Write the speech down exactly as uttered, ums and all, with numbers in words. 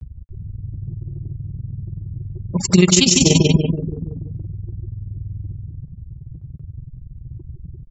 Включи семь.